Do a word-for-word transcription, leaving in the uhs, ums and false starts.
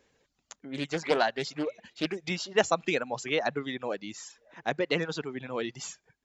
religious girl lah. Then she do she do she does something at the mosque. Okay, I don't really know what it is. I bet Daniel also don't really know what it is.